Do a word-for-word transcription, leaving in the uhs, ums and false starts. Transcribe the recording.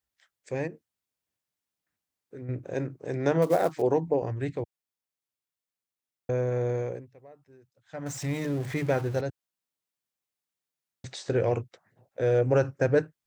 فاهم؟ إن إن إنما بقى في أوروبا وأمريكا آآ أنت بعد خمس سنين وفي بعد تلات تشتري أرض، آآ مرتبات